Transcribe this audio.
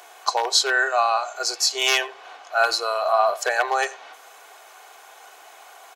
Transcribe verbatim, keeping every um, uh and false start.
closer uh, as a team, as a uh, family.